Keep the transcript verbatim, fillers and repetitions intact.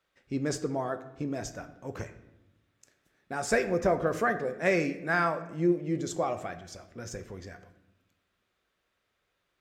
He missed the mark. He messed up. Okay. Now, Satan will tell Kirk Franklin, hey, now you, you disqualified yourself. Let's say, for example.